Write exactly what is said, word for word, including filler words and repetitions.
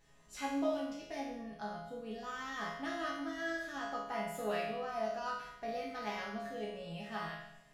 ชั้นบนที่เป็นเอ่อพูลวิลล่าน่ารักมากค่ะตกแต่งสวยด้วยแล้วก็ไปเล่นมาแล้วเมื่อคืนนี้ค่ะ